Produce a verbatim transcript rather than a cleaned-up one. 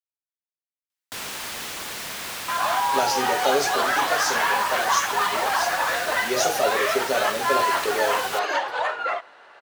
Las libertades políticas se encuentran suspendidas, y eso favoreció claramente la victoria de Mubarak.